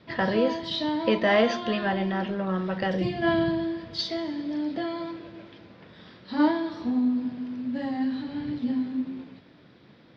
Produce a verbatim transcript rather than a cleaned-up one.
jarriz, eta ez klimaren arloan bakarrik.